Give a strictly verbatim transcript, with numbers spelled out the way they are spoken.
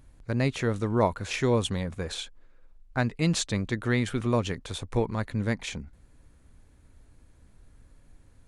The nature of the rock assures me of this, and instinct agrees with logic to support my conviction.